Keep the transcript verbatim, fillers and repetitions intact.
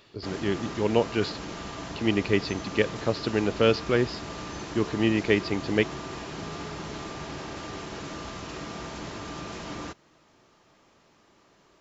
isn't it? You're, you're not just communicating to get the customer in the first place, you're communicating to make